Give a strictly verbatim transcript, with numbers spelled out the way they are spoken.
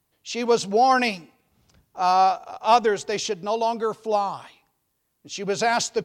She was warning uh, others they should no longer fly. She was asked the